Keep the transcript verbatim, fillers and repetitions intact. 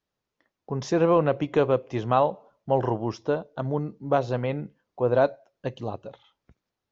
Conserva una pica baptismal molt robusta amb un basament quadrat equilàter.